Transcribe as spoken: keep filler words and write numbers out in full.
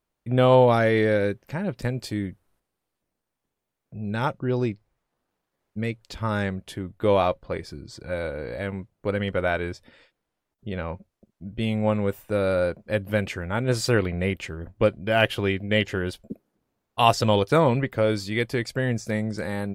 No, I uh, kind of tend to not really make time to go out places. Uh, and what I mean by that is, you know, being one with uh, adventure, not necessarily nature, but actually nature is awesome all its own because you get to experience things and